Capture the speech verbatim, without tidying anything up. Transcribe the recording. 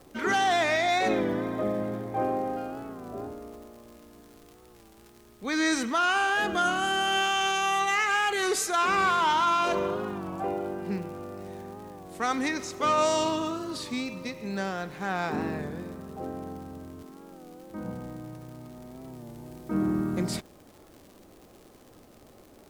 With his Bible at his side, from his foes he did not hide. And